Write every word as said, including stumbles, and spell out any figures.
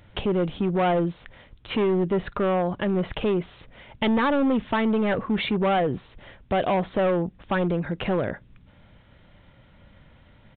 dedicated he was to this girl and this case, and not only finding out who she was, but also finding her killer.